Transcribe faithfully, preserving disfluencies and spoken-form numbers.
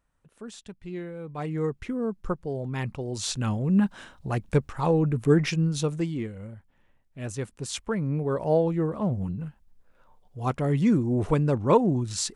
First appear by your pure purple mantles known, like the proud virgins of the year, as if the spring were all your own. What are you when the rose